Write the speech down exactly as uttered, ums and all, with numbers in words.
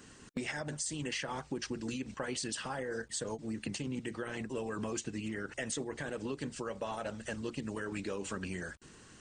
We haven't seen a shock which would leave prices higher, so we've continued to grind lower most of the year. And so we're kind of looking for a bottom and looking to where we go from here.